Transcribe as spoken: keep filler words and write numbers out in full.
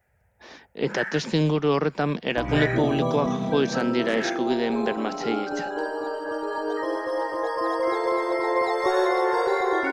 Eta testuinguru horretan erakunde publikoak jo izan dira eskubideen bermatzailetzat.